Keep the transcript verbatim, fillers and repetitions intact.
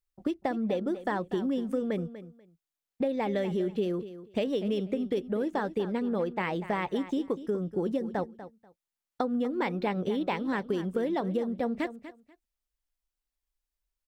quyết tâm để bước vào kỷ nguyên vương mình. Đây là lời hiệu triệu, thể hiện niềm tin tuyệt đối vào tiềm năng nội tại và ý chí quật cường của dân tộc. Ông nhấn mạnh rằng ý đảng hòa quyện với lòng dân trong khắc